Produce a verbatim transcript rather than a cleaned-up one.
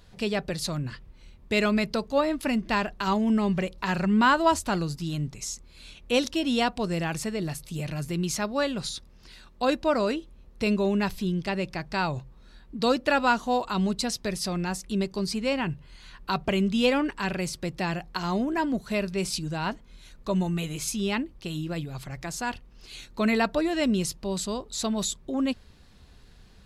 aquella persona, pero me tocó enfrentar a un hombre armado hasta los dientes. Él quería apoderarse de las tierras de mis abuelos. Hoy por hoy tengo una finca de cacao. Doy trabajo a muchas personas y me consideran. Aprendieron a respetar a una mujer de ciudad como me decían que iba yo a fracasar. Con el apoyo de mi esposo somos un equipo.